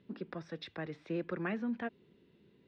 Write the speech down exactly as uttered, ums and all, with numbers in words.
O que possa te parecer, por mais antagônico